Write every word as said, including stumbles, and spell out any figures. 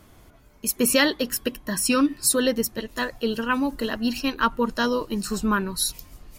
Especial expectación suele despertar el ramo que la Virgen ha portado en sus manos.